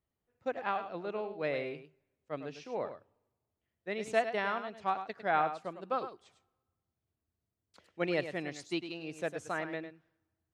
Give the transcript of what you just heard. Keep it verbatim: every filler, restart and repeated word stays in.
put out a little way from the shore. Then he sat down and taught the crowds from the boat. When he had finished speaking, he said to Simon,